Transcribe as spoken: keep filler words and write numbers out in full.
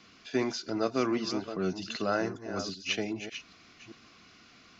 Thinks another reason for the decline was a change